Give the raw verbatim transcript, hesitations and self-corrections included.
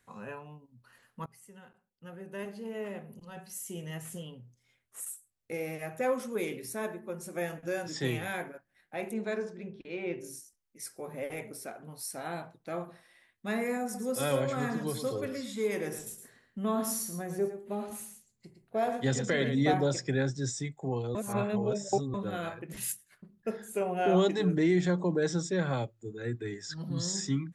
É um, uma piscina, na verdade, é, não é piscina, é assim, é até o joelho, sabe? Quando você vai andando e tem Sei. água, aí tem vários brinquedos, escorrega o sa- no sapo e tal. Mas as duas Ah, eu foram acho muito lá, super gostoso. ligeiras. Nossa, mas eu nossa, quase E as tive um perninhas das infarto. crianças de cinco anos, nossa, não São dá, né? rápidas, são Um ano e rápidas. meio já começa a ser rápido, né? E daí, com Uhum. cinco